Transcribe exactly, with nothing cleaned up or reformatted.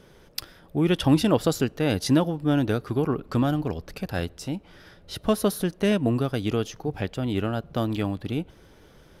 오히려 정신 없었을 때 지나고 보면 내가 그거를 그 많은 걸 어떻게 다 했지 싶었었을 때 뭔가가 이루어지고 발전이 일어났던 경우들이